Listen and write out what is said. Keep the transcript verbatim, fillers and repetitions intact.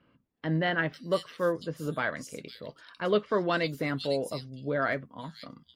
And then I look for, this is a Byron Katie tool. I look for one example of where I'm awesome.